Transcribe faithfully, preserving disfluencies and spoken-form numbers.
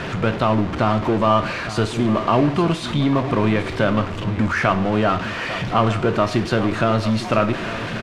Beta Luptáková se svým autorským projektem Duša moja. Alžběta sice vychází z tradice